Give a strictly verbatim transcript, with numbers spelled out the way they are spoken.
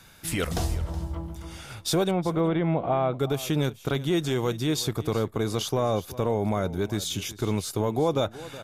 Эфир. Сегодня мы поговорим о годовщине трагедии в Одессе, которая произошла второго мая две тысячи четырнадцатого года.